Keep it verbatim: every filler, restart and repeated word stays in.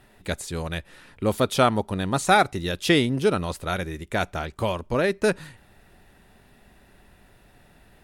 Lo facciamo con Emma Sarti di Achange, la nostra area dedicata al corporate.